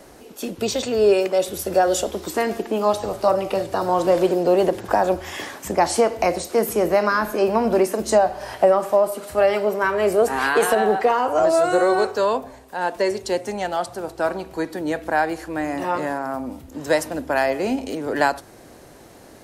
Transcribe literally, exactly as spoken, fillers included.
Ти пишеш ли нещо сега, защото последната книга още във вторник, ето там може да я видим дори да покажем. Сега ще, ето ще си я взема, аз я имам, дори съм, че едно твое стихотворение го знам наизуст и съм го казала. Между другото, тези четения на още във вторник, които ние правихме, да. две сме направили и лято.